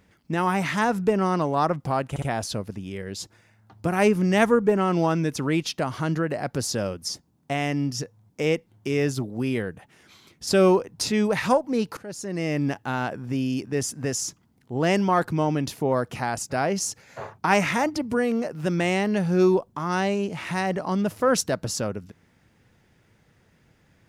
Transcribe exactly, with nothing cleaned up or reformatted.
Now, I have been on a lot of podcasts over the years, but I've never been on one that's reached one hundred episodes, and it is weird. So to help me christen in uh, the this this landmark moment for Cast Dice, I had to bring the man who I had on the first episode of the